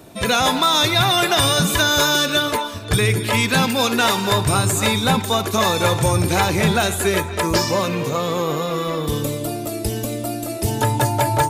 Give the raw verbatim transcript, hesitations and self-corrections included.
रामायण सार लेखी राम नाम भासिला पथर बंधा हेला से तू बंध